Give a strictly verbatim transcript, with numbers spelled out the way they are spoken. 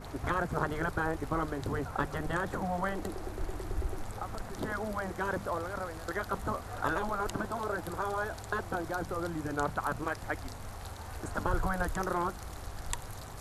garis waxaa nigala baahan development weyn ajendayaasha ugu weyn afarta shay ugu weyn garis oo laga rabo in laga qabto alawal horta mid ugu horeysa maxaa waaye aad baan garis ooga liidanaa horta caafimaadka xaggiisa isticmaalka weyna general